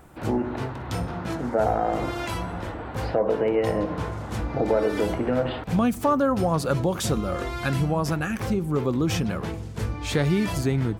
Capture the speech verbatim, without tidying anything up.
بود و سابقه مبارزاتی داشت. My father was a boxer and he was an active revolutionary. شهید زین الدین